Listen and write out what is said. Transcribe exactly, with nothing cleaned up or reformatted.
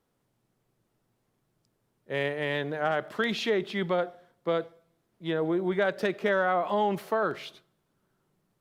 And, and I appreciate you, but, but you know, we, we got to take care of our own first.